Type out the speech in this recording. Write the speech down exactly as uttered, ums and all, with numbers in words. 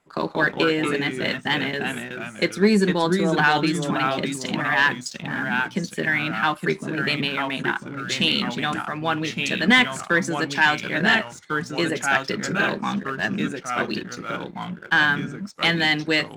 cohort, cohort is, and if it then is, then is it's reasonable, it's reasonable to allow these twenty kids to interact, to interact um, considering uh, how frequently considering they may or may not change, you know, from one week change, to the next, you know, versus a childcare that is expected to go longer than a week. Um, and then with